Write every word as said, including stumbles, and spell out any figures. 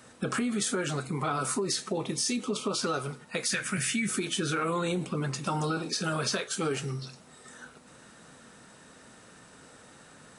The previous version of the compiler fully supported C plus plus eleven, except for a few features that are only implemented on the Linux and O S X versions.